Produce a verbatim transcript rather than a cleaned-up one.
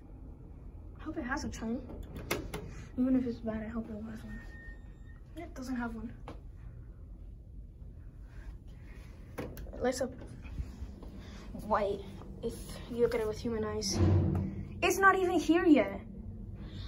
I hope it has a tone. Even if it's bad, I hope it has one. It doesn't have one. It lights up white if you look at it with human eyes. It's not even here yet.